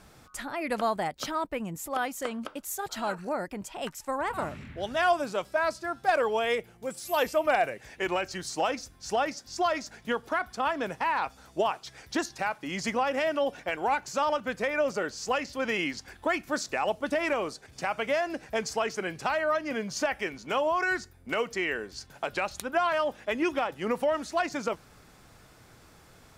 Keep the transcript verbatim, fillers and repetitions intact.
Tired of all that chopping and slicing? It's such hard work and takes forever. Well, now there's a faster, better way with Slice-O-Matic. It lets you slice, slice, slice your prep time in half. Watch, just tap the Easy Glide handle and rock-solid potatoes are sliced with ease. Great for scalloped potatoes. Tap again and slice an entire onion in seconds. No odors, no tears. Adjust the dial and you've got uniform slices of